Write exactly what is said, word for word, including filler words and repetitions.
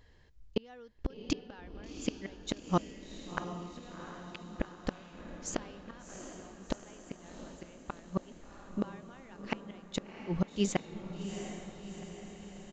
ইয়াৰ উৎপত্তি বাৰ্মাৰ চীন ৰাজ্যত হয়। প্ৰান্তৰ চাইহা আৰু লংতলাই জিলাৰ মাজেৰে পাৰ হৈ বাৰ্মাৰ ৰাখাইন ৰাজ্যলৈ উভতি যায়।